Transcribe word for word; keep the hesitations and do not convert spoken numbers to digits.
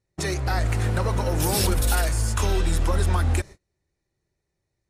Now I gotta roll with ice. Cold, these brothers my